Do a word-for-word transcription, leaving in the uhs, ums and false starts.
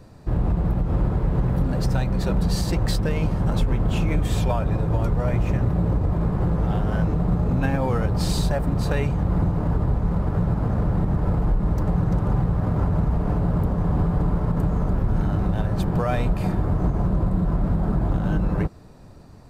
And let's take this up to sixty. That's reduced slightly the vibration. And now we're at seventy. And then it's brake.